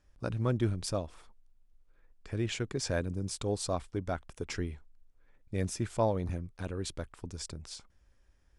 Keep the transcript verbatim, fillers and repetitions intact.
Let him undo himself. Teddy shook his head and then stole softly back to the tree, Nancy following him at a respectful distance.